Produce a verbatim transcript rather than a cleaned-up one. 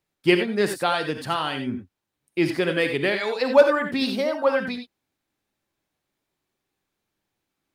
giving this guy the time is going to make a difference. Whether it be him, whether it be